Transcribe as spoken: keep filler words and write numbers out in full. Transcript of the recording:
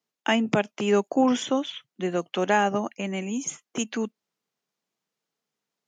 Ha impartido cursos de doctorado en el Institut